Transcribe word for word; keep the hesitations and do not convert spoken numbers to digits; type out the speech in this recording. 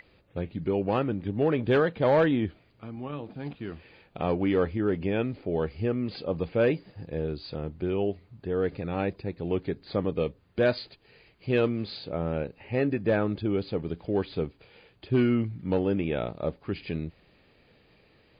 Thank you, Bill Wyman. Good morning, Derek. How are you? I'm well, thank you. Uh, we are here again for Hymns of the Faith as uh, Bill, Derek, and I take a look at some of the best hymns uh, handed down to us over the course of two millennia of Christian